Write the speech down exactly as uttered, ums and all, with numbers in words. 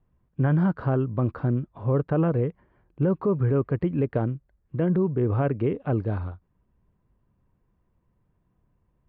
ᱱᱟᱱᱦᱟ ᱠᱷᱟᱞ ᱵᱟᱝᱠᱷᱟᱱ ᱦᱚᱲ ᱛᱟᱞᱟᱨᱮ ᱞᱟᱹᱣᱠᱟᱹ ᱵᱷᱤᱲᱟᱹᱣ ᱠᱟᱹᱴᱤᱡ ᱞᱮᱠᱟᱱ ᱰᱟᱸᱰᱩ ᱵᱮᱣᱦᱟᱨ ᱜᱮ ᱟᱞᱜᱟᱼᱟ ᱾